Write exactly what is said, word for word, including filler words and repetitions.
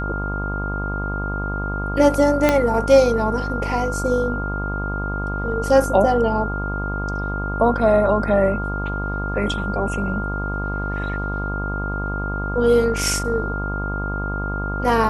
那今天跟你聊电影聊得很开心，我们下次再聊。OK OK， 非常高兴。我也是。那